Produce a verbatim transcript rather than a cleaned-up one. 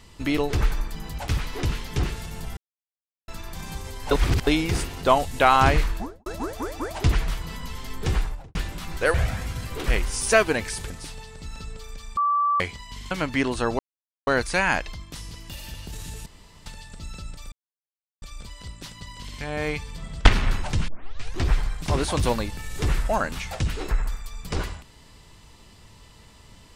Beetle. Please don't die. There. Okay, seven expense. Okay, lemon beetles are where it's at. Okay. Oh, this one's only orange.